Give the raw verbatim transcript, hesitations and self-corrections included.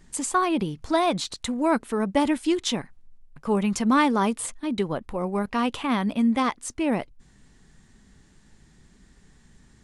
Society pledged to work for a better future. According to my lights, I do what poor work I can in that spirit.